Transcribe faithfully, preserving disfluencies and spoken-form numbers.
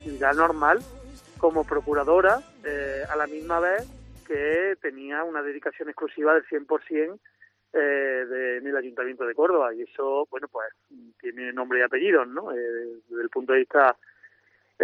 ya normal, como procuradora, eh, a la misma vez que tenía una dedicación exclusiva del cien por ciento eh, de, en el Ayuntamiento de Córdoba, y eso, bueno, pues tiene nombre y apellidos, ¿no? Eh, desde el punto de vista